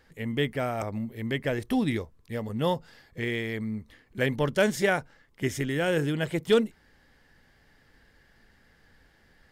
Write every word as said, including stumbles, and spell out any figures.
en beca, en beca de estudio, digamos, ¿no? Eh, la importancia que se le da desde una gestión.